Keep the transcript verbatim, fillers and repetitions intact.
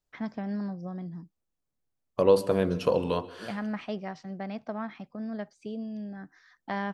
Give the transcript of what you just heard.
احنا كمان منظمينها. خلاص تمام ان شاء الله. دي اهم حاجة عشان البنات طبعا هيكونوا لابسين